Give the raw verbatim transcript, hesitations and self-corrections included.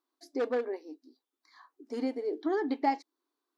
stable रहेगी, धीरे धीरे थोड़ा सा डिटैच